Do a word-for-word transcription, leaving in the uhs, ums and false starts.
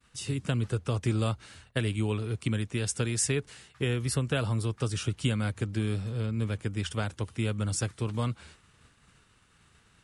Itt említette Attila, elég jól kimeríti ezt a részét, viszont elhangzott az is, hogy kiemelkedő növekedést vártok ti ebben a szektorban.